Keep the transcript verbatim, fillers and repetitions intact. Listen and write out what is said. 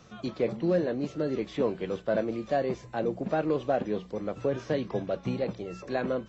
y que actúa en la misma dirección que los paramilitares al ocupar los barrios por la fuerza y combatir a quienes claman